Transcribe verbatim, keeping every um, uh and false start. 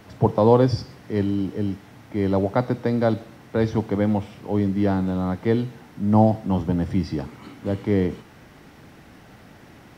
exportadores, el, el que el aguacate tenga el precio que vemos hoy en día en el anaquel no nos beneficia, ya que